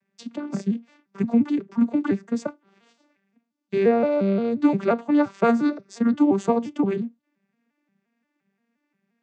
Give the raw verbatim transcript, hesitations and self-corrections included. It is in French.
C'est pas aussi plus, compli- plus complexe que ça. Et euh, donc la première phase, c'est le tour au sort du touril.